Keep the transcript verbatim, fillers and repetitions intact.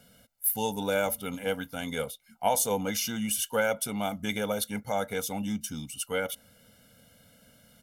full of laughter and everything else. Also, make sure you subscribe to my Big Head Light Skin podcast on YouTube. Subscribe.